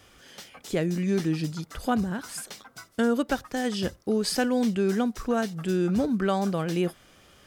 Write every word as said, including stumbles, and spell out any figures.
qui a eu lieu le jeudi trois mars. Un reportage au Salon de l'Emploi de Mont-Blanc dans l'Hérault.